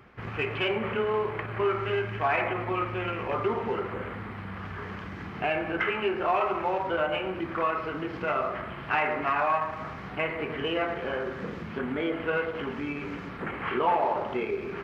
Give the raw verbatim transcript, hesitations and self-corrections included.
pretend to fulfill, try to fulfill, or do fulfill. And the thing is all the more burning because uh, Mister Eisenhower has declared uh, the May first to be Law Day.